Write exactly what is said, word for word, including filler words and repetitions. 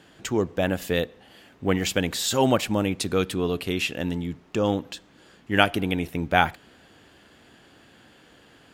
tour benefit when you're spending so much money to go to a location and then you don't, you're not getting anything back?